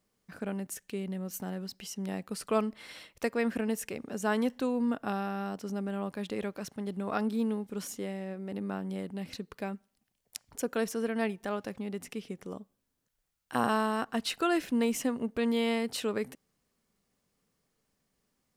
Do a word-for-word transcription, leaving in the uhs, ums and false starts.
chronicky nemocná, nebo spíš jsem měla jako sklon k takovým chronickým zánětům a to znamenalo každý rok aspoň jednou angínu, prostě minimálně jedna chřipka. Cokoliv, co zrovna lítalo, tak mě vždycky chytlo. A ačkoliv nejsem úplně člověk,